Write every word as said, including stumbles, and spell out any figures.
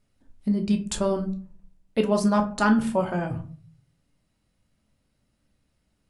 In a deep tone, "It was not done for her."